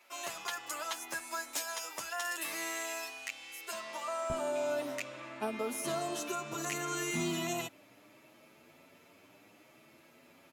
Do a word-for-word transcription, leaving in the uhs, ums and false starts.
Небо просто поговорит с тобой обо всем, что было и есть.